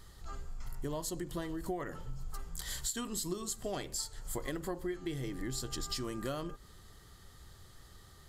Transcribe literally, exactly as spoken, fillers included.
You'll also be playing recorder. Students lose points for inappropriate behaviors such as chewing gum,